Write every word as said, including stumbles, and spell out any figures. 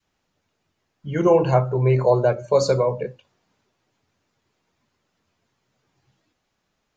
You don't have to make all that fuss about it.